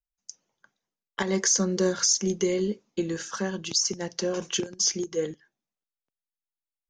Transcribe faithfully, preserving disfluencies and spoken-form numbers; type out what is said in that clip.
Alexander Slidell est le frère du sénateur John Slidell.